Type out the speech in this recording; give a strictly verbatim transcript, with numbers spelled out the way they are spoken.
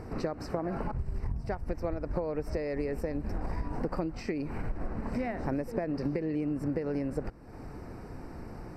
jobs from it. Stratford's one of the poorest areas in the country. Yeah. And they're spending billions and billions of